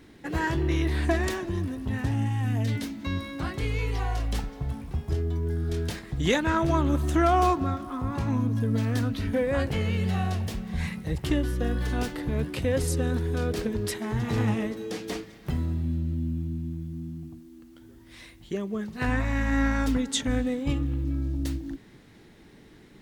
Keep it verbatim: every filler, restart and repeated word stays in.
And I need her in the night. I need her. Yeah, and I wanna throw my arms around her. I need her. And kiss and hug her, kiss and hug her tight. Yeah, when I'm returning